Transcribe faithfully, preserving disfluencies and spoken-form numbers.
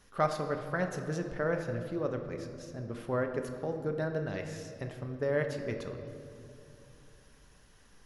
Cross over to France and visit Paris and a few other places, and before it gets cold, go down to Nice, and from there to Italy.